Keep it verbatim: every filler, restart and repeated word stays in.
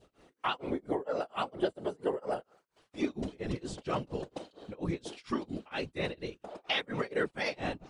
I'm a gorilla, I'm just a gorilla. You in his jungle know his true identity. Every Raider fan